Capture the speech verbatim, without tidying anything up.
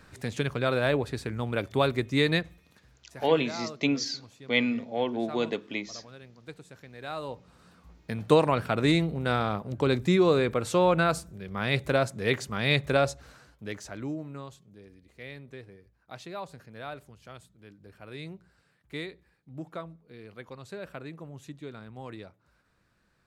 Extensión escolar de iWatch es el nombre actual que tiene. All these things went all over the place. Para poner en contexto, se ha generado en torno al jardín una, un colectivo de personas, de maestras, de ex maestras, de ex alumnos, de dirigentes, de allegados en general, funcionarios del, del jardín, que buscan eh, reconocer al jardín como un sitio de la memoria.